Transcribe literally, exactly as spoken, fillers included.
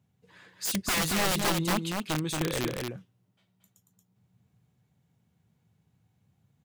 Supposons Dominique que Monsieur L.